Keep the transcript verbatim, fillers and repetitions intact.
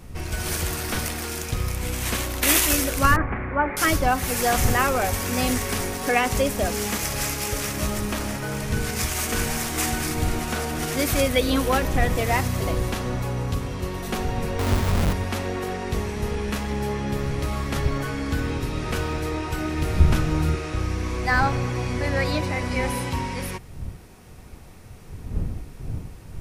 This is one, one kind of the flower named Paracelsus. This is in water directly. Now we will introduce